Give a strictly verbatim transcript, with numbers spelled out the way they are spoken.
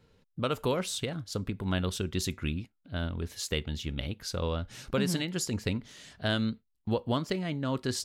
But of course, yeah, some people might also disagree uh, with the statements you make. So, uh, but mm-hmm. it's an interesting thing. Um, what, one thing I noticed